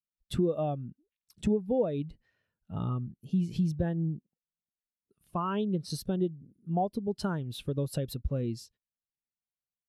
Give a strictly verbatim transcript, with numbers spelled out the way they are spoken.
to um to avoid. Um, he's he's been fined and suspended multiple times for those types of plays.